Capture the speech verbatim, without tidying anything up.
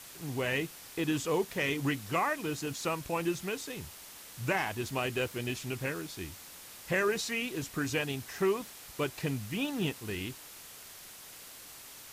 way, it is okay regardless if some point is missing. That is my definition of heresy. Heresy is presenting truth, but conveniently